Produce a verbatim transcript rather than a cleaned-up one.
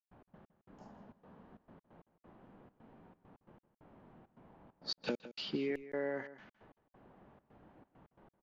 So here,